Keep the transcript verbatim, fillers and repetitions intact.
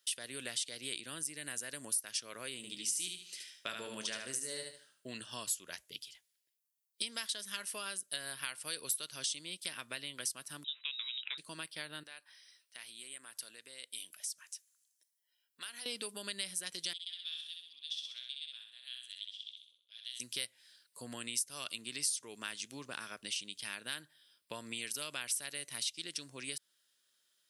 کشوری و لشکری ایران زیر نظر مستشارهای انگلیسی و با مجوز اونها صورت بگیره. این بخش از حرفا از حرفهای استاد هاشمی که اول این قسمت هم کمک کردن در تهیه مطالب این قسمت. مرحله دوم نهضت جنگل وقت ورود شوروی به بندر انزلی کلید خورد. بعد از اینکه کمونیست‌ها انگلیس رو مجبور به عقب نشینی کردن، با میرزا بر سر تشکیل جمهوری